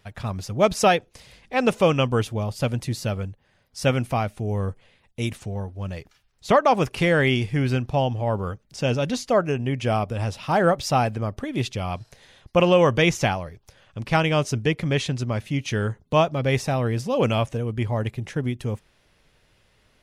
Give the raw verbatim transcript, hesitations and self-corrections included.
dot com is the website, and the phone number as well, seven two seven, seven five four, eight four one eight. Starting off with Carrie, who's in Palm Harbor, says, I just started a new job that has higher upside than my previous job, but a lower base salary. I'm counting on some big commissions in my future, but my base salary is low enough that it would be hard to contribute to a